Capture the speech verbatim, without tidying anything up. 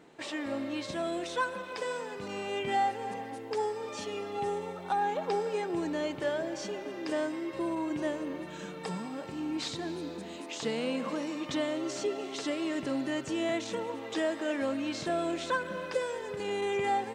是容易受伤的女人，无情无爱无怨无奈的心，能不能过一生？谁会珍惜，谁又懂得接受这个容易受伤的